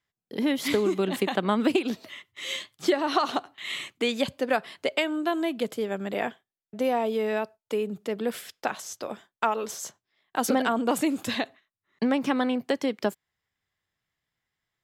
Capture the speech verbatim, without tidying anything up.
hur stor bullfitta man vill. Ja, det är jättebra. Det enda negativa med det, det är ju att det inte luftas då alls. Alltså men, det andas inte. Men kan man inte typ ta